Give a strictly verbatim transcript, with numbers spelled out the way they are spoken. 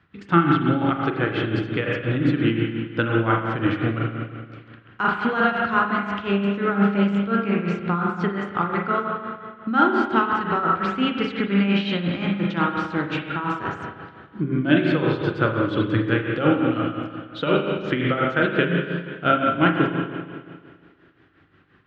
Six times more applications to get an interview than a white Finnish woman. A flood of comments came through on Facebook in response to this article. Most talked about perceived discrimination in the job search process. Many told us to tell them something they don't know. So, feedback taken. Um, Michael,